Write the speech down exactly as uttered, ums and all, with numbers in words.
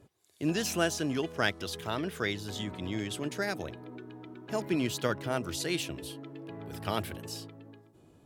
In this lesson, you'll practice common phrases you can use when traveling, helping you start conversations with confidence.